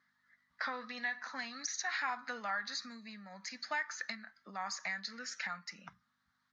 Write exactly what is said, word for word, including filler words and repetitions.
Covina claims to have the largest movie multiplex in Los Angeles County.